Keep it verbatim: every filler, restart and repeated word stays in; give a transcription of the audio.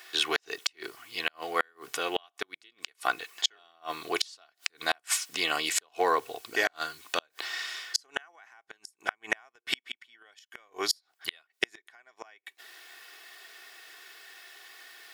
with it too, you know, where the lot that we didn't get funded, sure. um, which sucked, and that, you know, you feel horrible. Yeah. Um, but so now what happens? I mean, now the P P P rush goes. Yeah. Is it kind of like